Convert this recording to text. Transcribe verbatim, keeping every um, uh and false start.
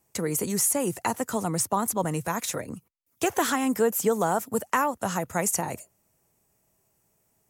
that use safe, ethical, and responsible manufacturing. Get the high-end goods you'll love without the high price tag.